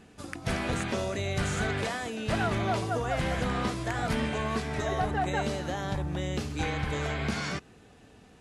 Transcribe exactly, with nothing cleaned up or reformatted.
Es por eso que ahí no puedo tampoco quedarme quieto.